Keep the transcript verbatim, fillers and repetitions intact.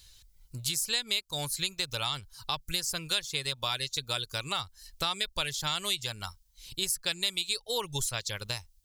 जिसलै में काउंसलिंग दे दरान अपने संघर्शें दे बारे च गल्ल करनां तां में परेशान होई जन्नां। इस कन्नै मिगी होर गुस्सा चढ़दा ऐ।